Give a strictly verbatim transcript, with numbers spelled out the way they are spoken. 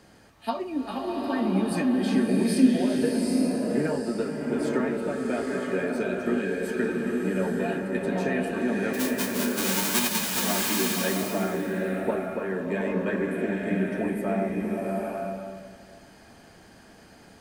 How do you how do you plan to use him this year? Will we see more of this? You know, the, the, the strange thing about this, Jay, is that it's really scripted. You know, but it's a chance for him to have uh, an eighty-five play player game, maybe fourteen to twenty-five.